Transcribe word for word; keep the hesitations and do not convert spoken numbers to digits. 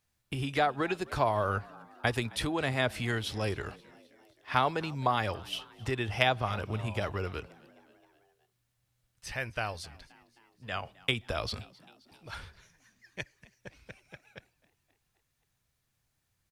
He got rid of the car, I think, two and a half years later. How many miles did it have on it when he got rid of it? ten thousand. No, eight thousand.